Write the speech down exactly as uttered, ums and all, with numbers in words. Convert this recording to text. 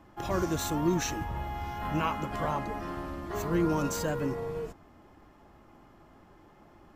part of the solution, not the problem. three one seven